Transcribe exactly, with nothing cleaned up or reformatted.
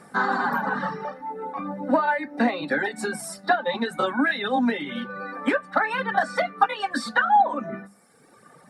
Why, Painter, it's as stunning as the real me. You've created a symphony in stone.